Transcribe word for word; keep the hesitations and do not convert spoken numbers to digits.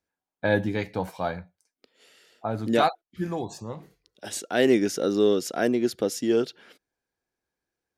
Äh, direkt auch frei. Also, Ja. grad viel los, ne? Es ist einiges also, ist einiges passiert.